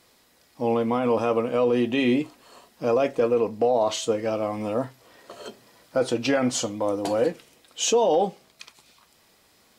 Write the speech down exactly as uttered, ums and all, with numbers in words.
only mine will have an L E D. I like that little boss they got on there. That's a Jensen, by the way. So